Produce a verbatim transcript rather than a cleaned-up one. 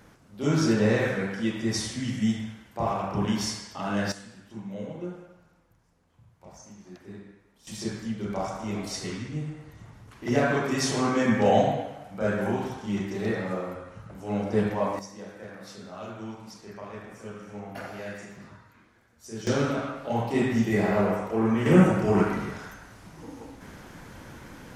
Deux élèves qui étaient suivis par la police à l'insu de tout le monde, parce qu'ils étaient susceptibles de partir en Syrie, et à côté, sur le même banc, ben, d'autres qui étaient euh, volontaires pour Amnesty International, d'autres qui se préparaient pour faire du volontariat, et cetera. Ces jeunes en quête d'idéal, alors pour le meilleur ou pour le pire.